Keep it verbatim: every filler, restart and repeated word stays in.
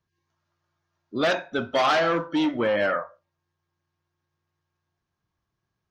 Let the buyer beware.